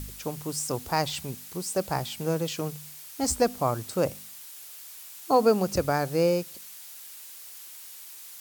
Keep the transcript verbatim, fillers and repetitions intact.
چون پوست و پشم پوست پشمدارشون مثل پالتوه. آب متبرک